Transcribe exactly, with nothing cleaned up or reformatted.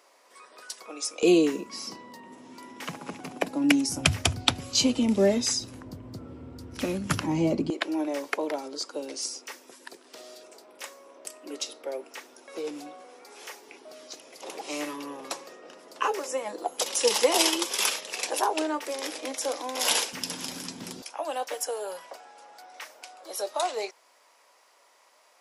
Gonna need some eggs. Gonna need some chicken breasts. Okay, I had to get the one that was four dollars because which is broke. Feel me? And um, I was in luck today because I went up in, into um, I went up into into Publix.